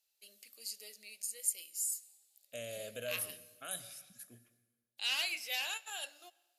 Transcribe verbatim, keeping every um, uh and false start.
Olímpicos de dois mil e dezesseis. É, Brasil. Ah. Ai, desculpa. Ai, já? Não.